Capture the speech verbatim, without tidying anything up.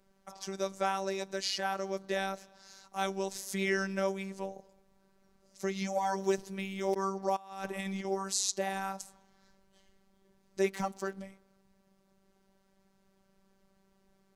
through the valley of the shadow of death, I will fear no evil. For you are with me, your rod and your staff, they comfort me.